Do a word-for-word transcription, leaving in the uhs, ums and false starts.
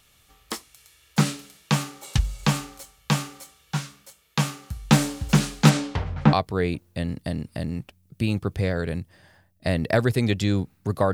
Operate and and and being prepared and and everything to do regardless